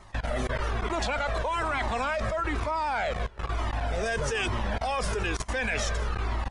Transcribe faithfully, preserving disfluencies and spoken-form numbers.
It looks like a car wreck on I thirty-five. That's it. Austin is finished.